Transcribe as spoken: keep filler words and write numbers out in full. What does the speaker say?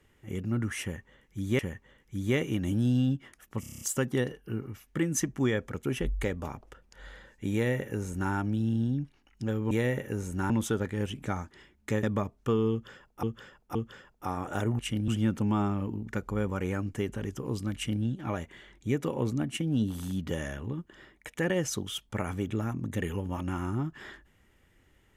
jednoduše je, je i není, v podstatě v principu je, protože kebab je známý, je známo se také říká kebab a, a, a různě to má takové varianty, tady to označení, ale je to označení jídel, které jsou zpravidla grilovaná,